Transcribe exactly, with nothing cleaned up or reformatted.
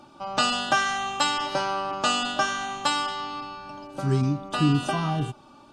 Three, two, five.